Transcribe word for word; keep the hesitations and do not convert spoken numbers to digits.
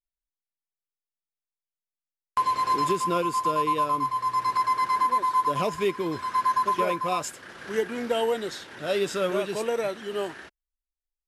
We just noticed a um, yes. the health vehicle That's going right. past. We are doing the awareness. Hey, so yeah, we're just cholera, you know.